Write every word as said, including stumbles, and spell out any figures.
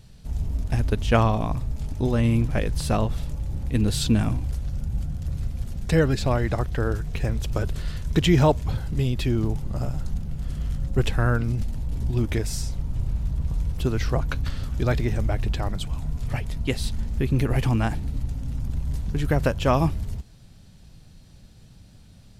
at the jaw laying by itself in the snow. Terribly sorry, Doctor Kent, but could you help me to uh, return Lucas to the truck? We'd like to get him back to town as well. Right, yes, we can get right on that. Would you grab that jaw?